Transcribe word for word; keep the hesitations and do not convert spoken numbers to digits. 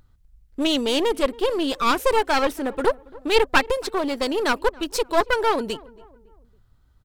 మీ మేనేజర్కి మీ ఆసరా కావలసినప్పుడు మీరు పట్టించుకోలేదని నాకు పిచ్చి కోపంగా ఉంది.